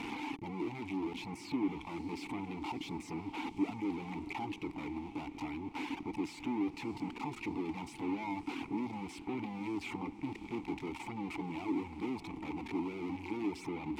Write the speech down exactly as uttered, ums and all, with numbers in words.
In the interview which ensued upon his finding Hutchinson, the underling of the Count Department at that time, with his stool tilted comfortably against the wall, reading the sporting news from a pink paper to a friend from the Outward Bills Department who were luxuriously on